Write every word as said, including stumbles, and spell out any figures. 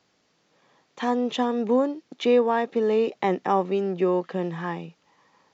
Tan Chan Boon J Y Pillay and Alvin Yeo Khirn Hai